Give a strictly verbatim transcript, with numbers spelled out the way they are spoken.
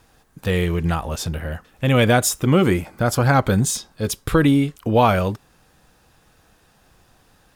they would not listen to her. Anyway, that's the movie. That's what happens. It's pretty wild.